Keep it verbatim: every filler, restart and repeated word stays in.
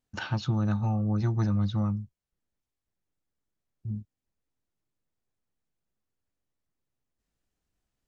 他做，然后我就不怎么做了。嗯